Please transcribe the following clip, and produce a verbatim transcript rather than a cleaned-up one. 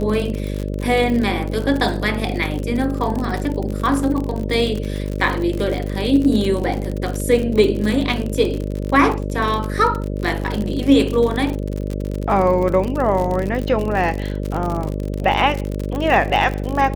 vui, hên mà tôi có tầng quan hệ này, chứ nếu không họ chắc cũng khó sống ở công ty. Tại vì tôi đã thấy nhiều bạn thực tập sinh bị mấy anh chị quát cho khóc và phải nghỉ việc luôn đấy. Ừ đúng rồi, nói chung là uh, đã nghĩa là đã ma